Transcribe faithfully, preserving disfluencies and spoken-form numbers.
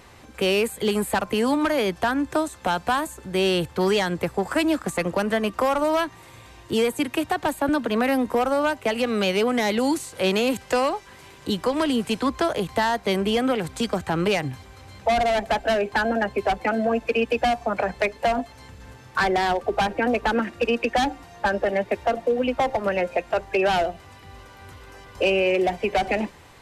que es la incertidumbre de tantos papás de estudiantes jujeños que se encuentran en Córdoba, y decir qué está pasando primero en Córdoba, que alguien me dé una luz en esto, y cómo el instituto está atendiendo a los chicos también. Córdoba está atravesando una situación muy crítica con respecto a la ocupación de camas críticas, tanto en el sector público como en el sector privado. Eh, la situación es